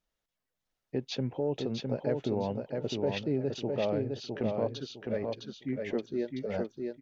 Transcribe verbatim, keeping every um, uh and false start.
It's important, it's important that everyone, that everyone especially little especially guys, little can, guys participate can participate in the future of the internet.